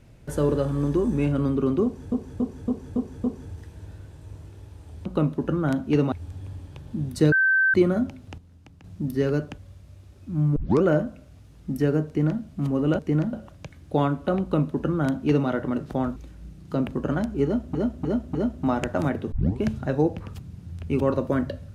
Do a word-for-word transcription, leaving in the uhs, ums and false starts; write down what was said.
ಸಾವಿರದ ಹನ್ನೊಂದು ಮೇ ಹನ್ನೊಂದರಂದು ಕಂಪ್ಯೂಟರ್ನ ಇದು ಜಗತ್ತಿನ ಜಗತ್ ಮೊದಲ ಜಗತ್ತಿನ ಮೊದಲ ದಿನ ಕ್ವಾಂಟಮ್ ಕಂಪ್ಯೂಟರ್ನ ಇದು ಮಾರಾಟ ಮಾಡಿತು. ಕ್ವಾಂಟ್ ಕಂಪ್ಯೂಟರ್ನ ಇದು ಇದು ಇದು ಇದು ಮಾರಾಟ ಮಾಡಿತು. Okay, I hope you got the point.